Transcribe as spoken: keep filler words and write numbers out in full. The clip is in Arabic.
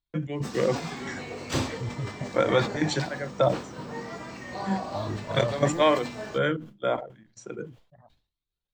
بكره أوي. ما ما اديتش الحاجة بتاعتي. اه، أنا اه، في. مستغرب، فاهم؟ لا يا حبيبي، سلام.